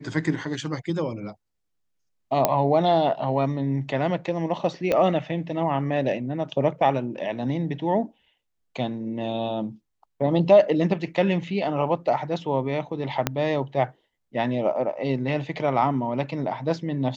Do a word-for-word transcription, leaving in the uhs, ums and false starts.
انت فاكر حاجه شبه كده ولا لا؟ اه هو انا هو من كلامك كده ملخص ليه، اه انا فهمت نوعا ما، لان انا اتفرجت على الاعلانين بتوعه. كان آه، فاهم انت اللي انت بتتكلم فيه، انا ربطت احداث وهو بياخد الحبايه وبتاع، يعني ر- ر- اللي هي الفكره العامه، ولكن الاحداث من